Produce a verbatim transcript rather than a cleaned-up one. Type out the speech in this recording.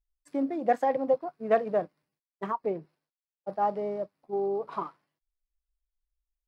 screen पे इधर side में देखो, इधर इधर यहाँ पे बता दे आपको, हाँ